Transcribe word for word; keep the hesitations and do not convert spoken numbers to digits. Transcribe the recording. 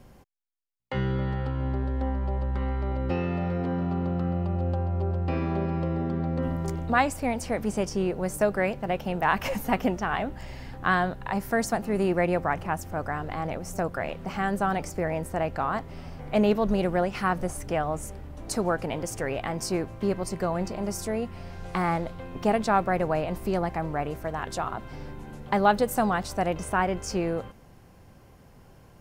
My experience here at V C I T was so great that I came back a second time. Um, I first went through the radio broadcast program and it was so great. The hands-on experience that I got enabled me to really have the skills to work in industry and to be able to go into industry and get a job right away and feel like I'm ready for that job. I loved it so much that I decided to